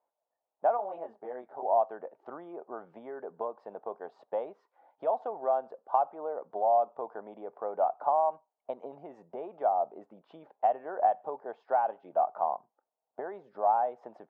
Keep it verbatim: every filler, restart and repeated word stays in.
Not only has Barry co-authored three revered books in the poker space, he also runs popular blog poker media pro dot com, and in his day job is the chief editor at poker strategy dot com. Barry's dry sense of